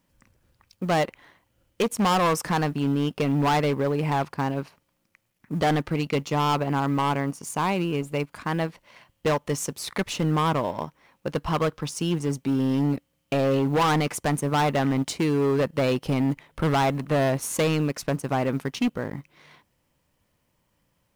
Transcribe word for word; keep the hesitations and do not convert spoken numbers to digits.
But its model is kind of unique, and why they really have kind of done a pretty good job in our modern society is they've kind of built this subscription model, what the public perceives as being a, one, expensive item, and two, that they can provide the same expensive item for cheaper.